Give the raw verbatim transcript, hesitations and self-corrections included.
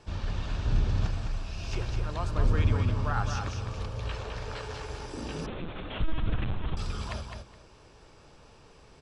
Shit, I lost my radio in the crash.